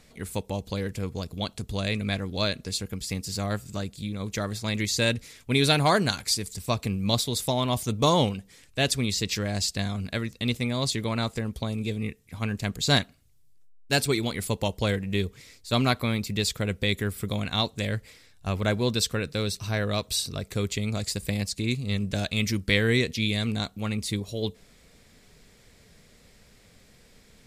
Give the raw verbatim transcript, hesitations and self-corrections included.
your football player to like want to play no matter what the circumstances are. Like, you know, Jarvis Landry said when he was on Hard Knocks, if the fucking muscle's falling off the bone, that's when you sit your ass down. Every anything else, you're going out there and playing, giving you one hundred ten percent. That's what you want your football player to do. So I'm not going to discredit Baker for going out there. Uh, what I will discredit those higher-ups like coaching, like Stefanski and uh, Andrew Berry at G M, not wanting to hold